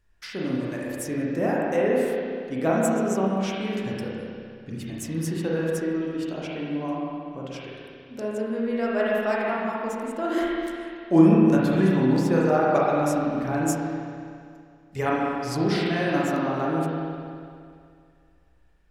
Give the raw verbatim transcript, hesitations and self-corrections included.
Stimmung in der F C. Wenn der Elf die ganze Saison gespielt hätte, bin ich mir ziemlich sicher, der F C würde nicht dastehen, wo er heute steht. Da sind wir wieder bei der Frage nach Markus Gisdol. Und natürlich, man muss ja sagen, bei Anderson und Kainz, die haben so schnell nach seiner langen